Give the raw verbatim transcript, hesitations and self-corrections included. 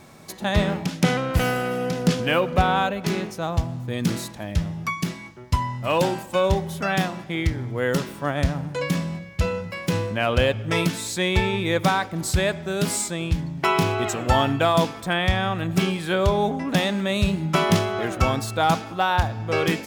town. Nobody gets off in this town. Old folks round here wear a frown. Now let me see if I can set the scene. It's a one-dog town and he's old and mean. There's one stoplight, but it's